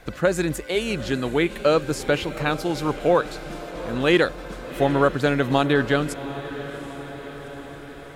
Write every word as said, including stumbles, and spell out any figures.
the president's age in the wake of the special counsel's report. And later, former Representative Mondaire Jones